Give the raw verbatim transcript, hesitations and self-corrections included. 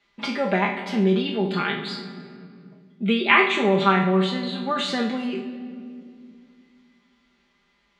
to go back to medieval times. The actual high horses were simply